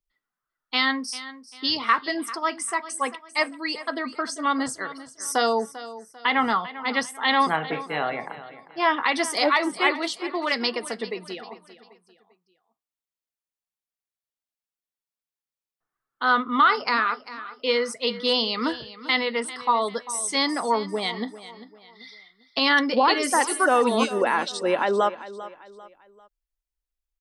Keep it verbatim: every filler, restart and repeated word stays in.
And he happens to like sex like every other person on this earth. So I don't know. I just I don't. It's not a big deal. Yeah. Yeah. I just I I wish people wouldn't make it such a big deal. Um, my app is a game, and it is called Sin or Win. And why is that so you, Ashley? I love. I love. I love.